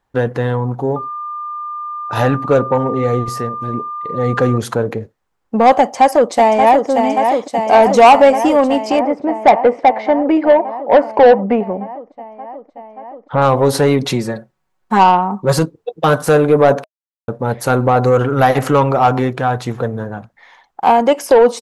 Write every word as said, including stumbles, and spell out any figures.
रहते हैं उनको हेल्प कर पाऊँ एआई से, एआई का यूज करके। बहुत अच्छा सोचा है यार तूने। जॉब ऐसी होनी चाहिए जिसमें सेटिस्फेक्शन भी हो और स्कोप भी हो। हाँ वो सही चीज है। हाँ वैसे पाँच साल के बाद, पाँच साल बाद और लाइफ लॉन्ग आगे क्या अचीव करना है? देख सोच